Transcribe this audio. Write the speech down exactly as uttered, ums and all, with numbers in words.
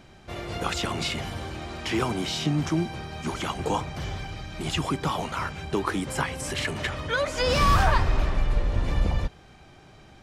要相信，只要你心中有阳光，你就会到哪儿都可以再次生长。陆时阳。